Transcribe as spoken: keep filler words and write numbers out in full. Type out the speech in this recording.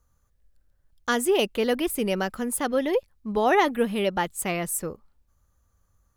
আজি একেলগে চিনেমাখন চাবলৈ বৰ আগ্ৰহেৰে বাট চাই আছোঁ।